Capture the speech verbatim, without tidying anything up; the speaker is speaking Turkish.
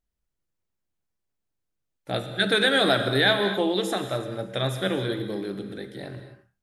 Tazminat ödemiyorlardır ya. O kovulursan tazminat transfer oluyor gibi oluyordur direkt yani.